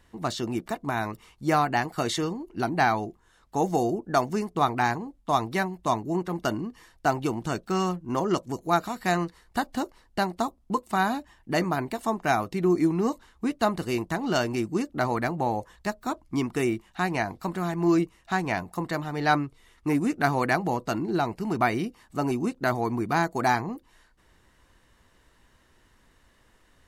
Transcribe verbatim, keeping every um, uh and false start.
và sự nghiệp cách mạng do Đảng khởi xướng, lãnh đạo, cổ vũ, động viên toàn Đảng, toàn dân, toàn quân trong tỉnh, tận dụng thời cơ, nỗ lực vượt qua khó khăn, thách thức, tăng tốc, bứt phá, đẩy mạnh các phong trào thi đua yêu nước, quyết tâm thực hiện thắng lợi nghị quyết Đại hội Đảng bộ các cấp nhiệm kỳ hai nghìn không trăm hai mươi đến hai nghìn không trăm hai mươi lăm, nghị quyết Đại hội Đảng bộ tỉnh lần thứ mười bảy và nghị quyết Đại hội mười ba của Đảng.